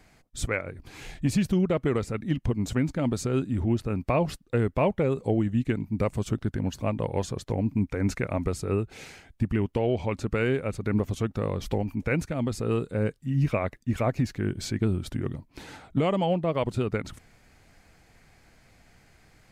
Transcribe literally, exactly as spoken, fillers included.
Sverige. I sidste uge der blev der sat ild på den svenske ambassade i hovedstaden Bagdad, og i weekenden der forsøgte demonstranter også at storme den danske ambassade. De blev dog holdt tilbage, altså dem, der forsøgte at storme den danske ambassade, af Irak, irakiske sikkerhedsstyrker. Lørdag morgen der rapporterede Dansk